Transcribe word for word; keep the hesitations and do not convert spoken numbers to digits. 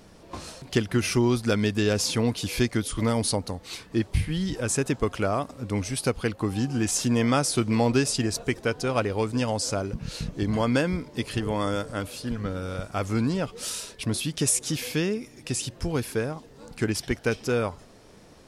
Quelque chose de la médiation qui fait que soudain on s'entend. Et puis à cette époque-là, donc juste après le Covid, les cinémas se demandaient si les spectateurs allaient revenir en salle. Et moi-même, écrivant un, un film à venir, je me suis dit qu'est-ce qui fait, qu'est-ce qui pourrait faire que les spectateurs